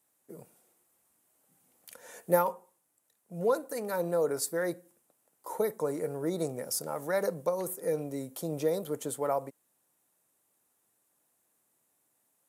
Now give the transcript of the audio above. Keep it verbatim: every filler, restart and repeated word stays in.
Now, one thing I noticed very quickly in reading this, and I've read it both in the King James, which is what I'll be